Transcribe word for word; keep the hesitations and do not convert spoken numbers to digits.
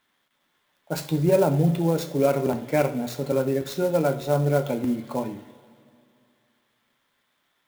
Estudià a la Mútua Escolar Blanquerna sota la direcció d'Alexandre Galí i Coll.